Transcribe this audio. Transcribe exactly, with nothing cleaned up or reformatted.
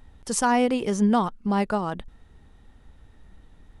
Society is not my God.